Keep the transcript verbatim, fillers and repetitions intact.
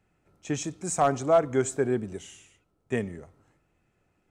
çeşitli sancılar gösterebilir deniyor.